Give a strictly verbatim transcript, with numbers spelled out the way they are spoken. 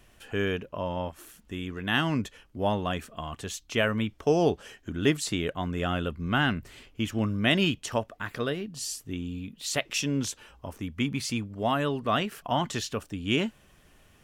heard of the renowned wildlife artist Jeremy Paul, who lives here on the Isle of Man. He's won many top accolades, the sections of the B B C Wildlife Artist of the Year,